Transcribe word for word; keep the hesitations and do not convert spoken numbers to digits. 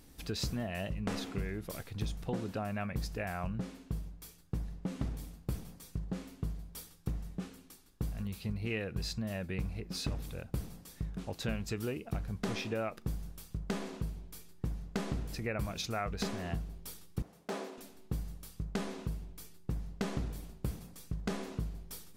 to snare in this groove, I can just pull the dynamics down and you can hear the snare being hit softer. Alternatively, I can push it up to get a much louder snare.